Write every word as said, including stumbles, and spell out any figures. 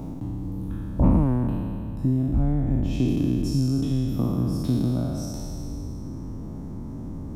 The empire had shifted its military focus to the west.